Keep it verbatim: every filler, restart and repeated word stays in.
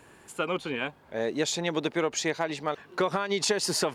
Sceną czy nie? E, jeszcze nie, bo dopiero przyjechaliśmy. Kochani, cześć, to są